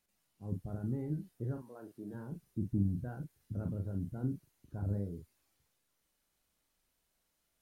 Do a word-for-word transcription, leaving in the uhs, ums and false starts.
El parament és emblanquinat i pintat representant carreus.